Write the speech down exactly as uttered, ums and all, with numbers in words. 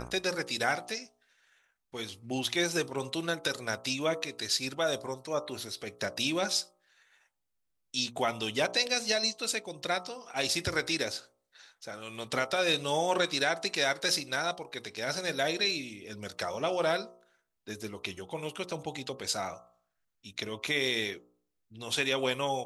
antes de retirarte, pues busques de pronto una alternativa que te sirva de pronto a tus expectativas y cuando ya tengas ya listo ese contrato, ahí sí te retiras. O sea, no, no trata de no retirarte y quedarte sin nada porque te quedas en el aire y el mercado laboral, desde lo que yo conozco, está un poquito pesado. Y creo que no sería bueno